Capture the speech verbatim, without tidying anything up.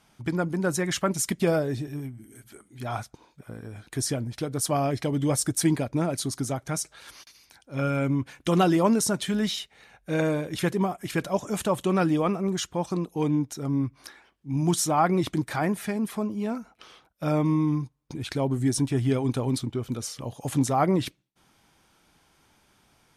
Bin da, bin da sehr gespannt. Es gibt ja, äh, ja, äh, Christian, ich glaube, das war, ich glaube, du hast gezwinkert, ne, als du es gesagt hast. Ähm, Donna Leon ist natürlich, äh, ich werde immer, ich werde auch öfter auf Donna Leon angesprochen und ähm, muss sagen, ich bin kein Fan von ihr. Ähm, ich glaube, wir sind ja hier unter uns und dürfen das auch offen sagen. Ich